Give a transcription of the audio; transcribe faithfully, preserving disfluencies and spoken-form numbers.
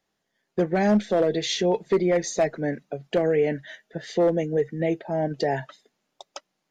The round followed a short video segment of Dorian performing with Napalm Death.